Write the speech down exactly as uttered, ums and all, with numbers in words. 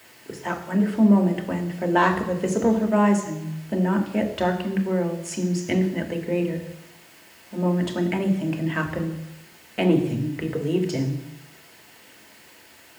It was that wonderful moment when, for lack of a visible horizon, the not yet darkened world seems infinitely greater. A moment when anything can happen, anything be believed in.